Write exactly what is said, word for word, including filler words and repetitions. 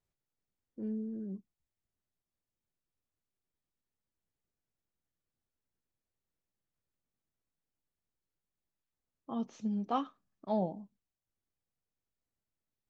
음, 아, 진짜? 어.